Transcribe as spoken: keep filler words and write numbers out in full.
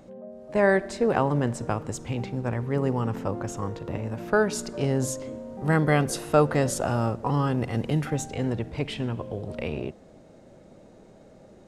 There are two elements about this painting that I really want to focus on today. The first is Rembrandt's focus uh, on and interest in the depiction of old age.